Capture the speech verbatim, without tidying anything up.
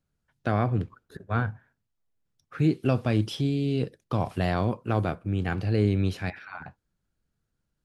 แต่ว่าผมรู้สึกว่าเฮ้ยเราไปที่เกาะแล้วเราแบบมีน้ำทะเลมีชายหาด